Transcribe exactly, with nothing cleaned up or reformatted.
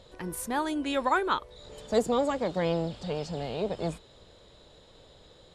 and smelling the aroma. So it smells like a green tea to me, but is